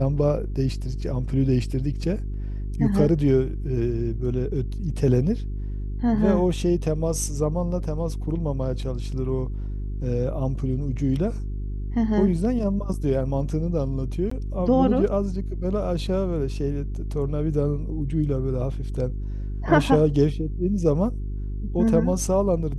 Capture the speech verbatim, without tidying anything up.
lamba değiştirdikçe, ampulü değiştirdikçe Hı hı. yukarı diyor e, böyle öt- itelenir Hı ve hı. o şey temas zamanla temas kurulmamaya çalışılır o e, ampulün ucuyla. Hı O hı. yüzden yanmaz diyor. Yani mantığını da anlatıyor. Ama bunu diyor Doğru. azıcık böyle aşağı böyle şey tornavidanın ucuyla böyle hafiften aşağı gevşettiğin zaman Hı o hı. temas sağlanır